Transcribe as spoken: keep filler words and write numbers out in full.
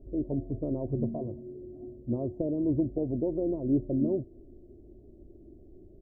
tem como funcionar o que eu estou falando. Nós seremos um povo governalista, não